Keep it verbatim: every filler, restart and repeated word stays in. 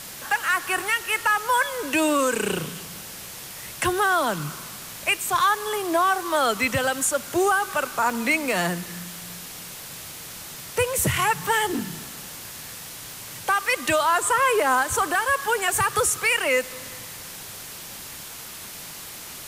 Dan akhirnya kita mundur. Come on. It's only normal di dalam sebuah pertandingan. Things happen. Tapi doa saya, saudara punya satu spirit.